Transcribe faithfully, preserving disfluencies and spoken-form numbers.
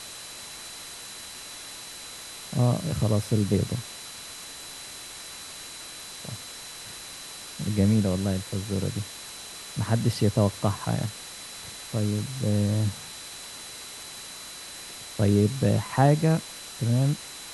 اه خلاص البيضة. صح. جميلة والله الفزورة دي، محدش يتوقعها يعني. طيب آه، طيب آه، حاجة، تمام،